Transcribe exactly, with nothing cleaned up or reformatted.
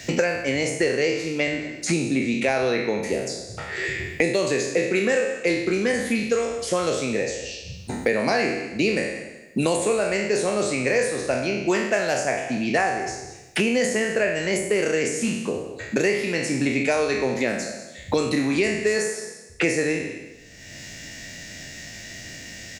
entran en este régimen simplificado de confianza. Entonces, el primer, el primer filtro son los ingresos. Pero Mario, dime, no solamente son los ingresos, también cuentan las actividades. ¿Quiénes entran en este reciclo, régimen simplificado de confianza? Contribuyentes que se den...